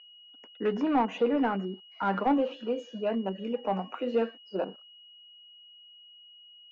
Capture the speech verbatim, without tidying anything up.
Le dimanche et le lundi, un grand défilé sillonne la ville pendant plusieurs heures.